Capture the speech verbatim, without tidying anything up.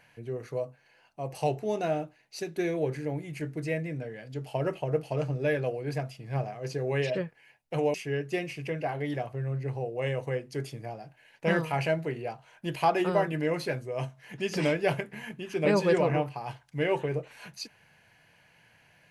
也就是说，呃，跑步呢，现对于我这种意志不坚定的人，就跑着跑着跑得很累了，我就想停下来，而且我也是，我是坚持挣扎个一两分钟之后，我也会就停下来。但是嗯爬山不一样，你爬到一半儿嗯，你没有选择，你只能对，让你只没有能继续往上回头路。爬，没有回头。